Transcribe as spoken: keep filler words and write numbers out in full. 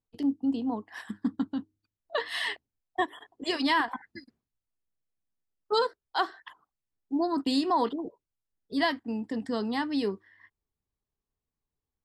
từng từng tí một. Ví dụ nha, cứ ơ, mua một tí một ý, ý là thường thường nhá, ví dụ